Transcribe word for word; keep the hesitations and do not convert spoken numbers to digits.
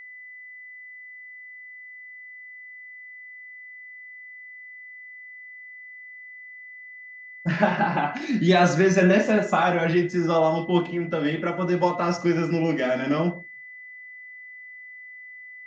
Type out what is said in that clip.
E às vezes é necessário a gente se isolar um pouquinho também para poder botar as coisas no lugar, né, não?